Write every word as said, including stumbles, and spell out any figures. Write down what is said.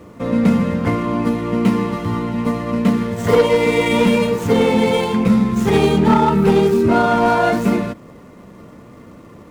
Sing, sing, sing of His mercy.